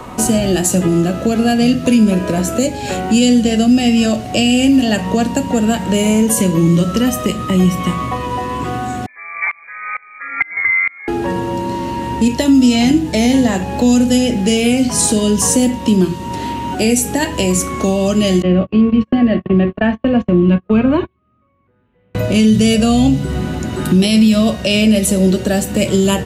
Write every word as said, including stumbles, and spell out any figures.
En la segunda cuerda del primer traste y el dedo medio en la cuarta cuerda del segundo traste. Ahí está. Y también el acorde de sol séptima. Esta es con el dedo índice en el primer traste, la segunda cuerda, el dedo medio en el segundo traste, la